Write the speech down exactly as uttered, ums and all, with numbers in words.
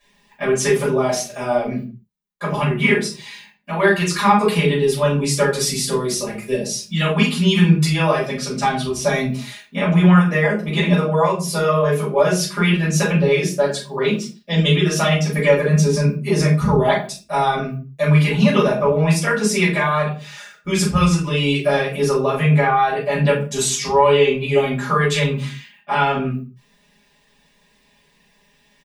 I would say, for the last um, couple hundred years. Now, where it gets complicated is when we start to see stories like this. You know, we can even deal, I think, sometimes with saying, yeah, we weren't there at the beginning of the world, so if it was created in seven days, that's great. And maybe the scientific evidence isn't isn't correct, um, and we can handle that. But when we start to see a God who supposedly uh, is a loving God end up destroying, you know, encouraging um,